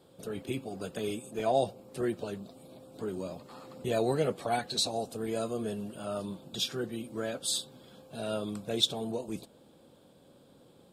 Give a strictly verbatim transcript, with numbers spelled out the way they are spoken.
three people, but they, they all three played pretty well. Yeah, we're going to practice all three of them and um, distribute reps um, based on what we